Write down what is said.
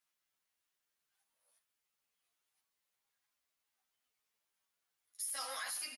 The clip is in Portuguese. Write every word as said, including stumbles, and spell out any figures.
São, acho que